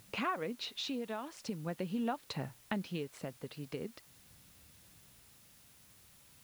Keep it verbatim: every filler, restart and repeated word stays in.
carriage she had asked him whether he loved her, and he had said that he did.